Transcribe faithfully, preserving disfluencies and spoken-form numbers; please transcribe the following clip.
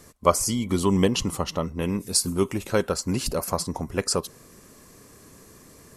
Was Sie gesunden Menschenverstand nennen, ist in Wirklichkeit das Nichterfassen komplexer